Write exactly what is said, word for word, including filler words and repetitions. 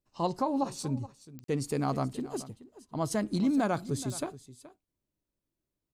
halka ulaşsın diye. Sen istene adam kilmez ki. Ama sen ilim meraklısıysan